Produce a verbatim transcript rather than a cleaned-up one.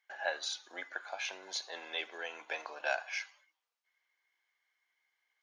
has repercussions in neighboring Bangladesh.